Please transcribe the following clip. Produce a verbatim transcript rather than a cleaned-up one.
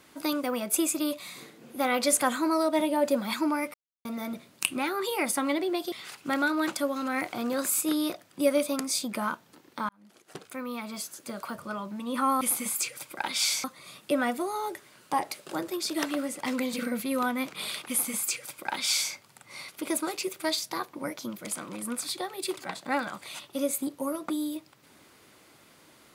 thing. Then we had C C D. Then I just got home a little bit ago, did my homework, and then now I'm here. So I'm going to be making... My mom went to Walmart, and you'll see the other things she got. Um, for me, I just did a quick little mini haul. This is toothbrush in my vlog, but one thing she got me was, I'm going to do a review on it, is this toothbrush. Because my toothbrush stopped working for some reason, so she got me a toothbrush. I don't know. It is the Oral-B